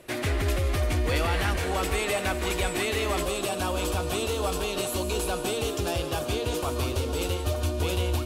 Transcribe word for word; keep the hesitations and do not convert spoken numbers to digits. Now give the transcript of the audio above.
Wewe wanangu wa mbele anapiga mbele, wa mbele anaweka mbele, wa mbele sogeza mbele, tunaenda mbele kwa mbele mbele mbele.